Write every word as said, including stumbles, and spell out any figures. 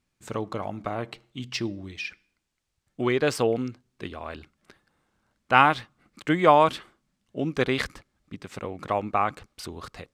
Frau Gramberg in die Schule ist. Und ihr Sohn, der Jael. Der drei Jahre Unterricht bei der Frau Gramberg besucht hat.